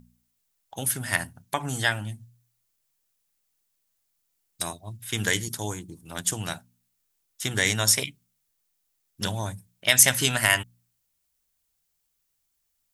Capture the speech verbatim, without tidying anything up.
Cũng phim Hàn Park Min Young nhé. Đó, phim đấy thì thôi, nói chung là phim đấy nó sẽ, đúng rồi, em xem phim Hàn.